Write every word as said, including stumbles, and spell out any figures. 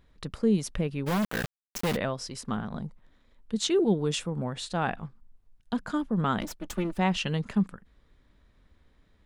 to please Peggy Walker," said Elsie, smiling. "But you will wish for more style, a compromise between fashion and comfort."